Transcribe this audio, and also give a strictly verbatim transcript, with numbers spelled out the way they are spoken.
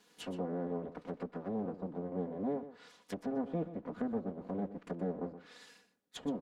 שם ללכת לתותרים, לעשות דברים מעניינים, יצאנו להמשיך, תתרחב בזה וכולי, תתקדם. אז תשמעו,